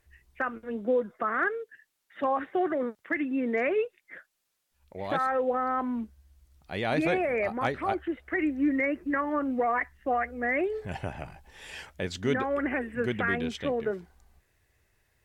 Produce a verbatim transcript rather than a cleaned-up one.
something good fun. So I thought it was pretty unique. Well, so, um, I, I yeah, think, my I, culture's I, pretty unique. No one writes like me. It's good. No one has the good same sort of